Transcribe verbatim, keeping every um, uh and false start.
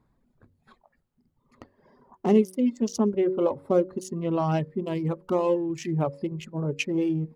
And if there's just somebody with a lot of focus in your life, you know, you have goals, you have things you want to achieve,